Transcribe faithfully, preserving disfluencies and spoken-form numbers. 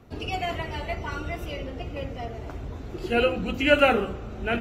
ಗುತ್ತಿಗೆದಾರರಂಗಾದ್ರೆ ಕಾಂಗ್ರೆಸ್ ಹೇಳಿದಂತೆ ಕೇಳ್ತಾ ಇದ್ದಾರೆ ಕೆಲವು ಗುತ್ತಿಗೆದಾರರು